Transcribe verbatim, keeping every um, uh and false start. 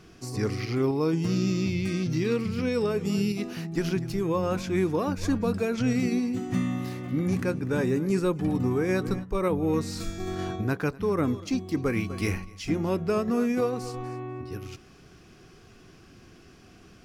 Держи, лови, держи, лови, держите ваши, ваши багажи. Никогда я не забуду этот паровоз, на котором чики-барики чемодан увез. Держи.